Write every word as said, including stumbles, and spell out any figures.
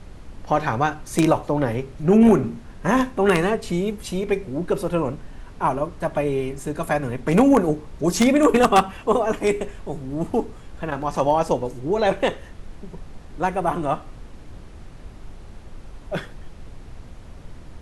พอถามว่าซีล็อกตรงไหนนู่นฮะตรงไหนนะชี้ชี้ไปหูเกือบสุดถนนอ้าวแล้วจะไปซื้อกาแฟหน่อยไปนู่นโอ้โหชี้ไปนู่นแล้วอ่ะโอ้อะไรโอ้โหขนาดมสวส่งแบบโอ้โหอะไรเนี่ยลาดกระบังเหรอ